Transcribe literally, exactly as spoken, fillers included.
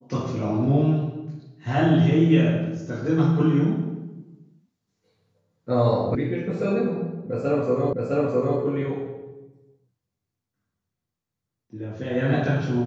قطك في العموم، هل هي بتستخدمها كل يوم؟ اه، في البيت مش بستخدمها، بس انا بستخدمها بس انا بستخدمها كل يوم. لو في أيام ما كانش ممكن